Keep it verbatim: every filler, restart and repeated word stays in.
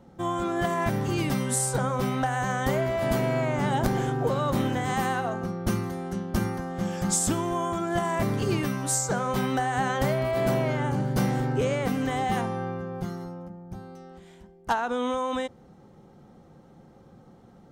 Like you, somebody. Whoa, now. Someone like you, somebody. Yeah, now. I've been roaming.